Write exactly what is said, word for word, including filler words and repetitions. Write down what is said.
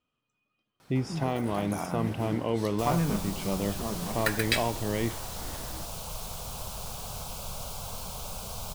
These timelines sometimes overlap with each other, causing alterations.